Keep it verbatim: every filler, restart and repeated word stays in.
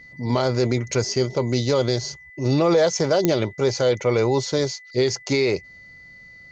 más de mil trescientos millones, no le hace daño a la empresa de trolebuses, es que